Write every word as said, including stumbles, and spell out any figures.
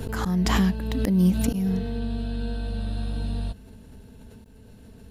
contact beneath you.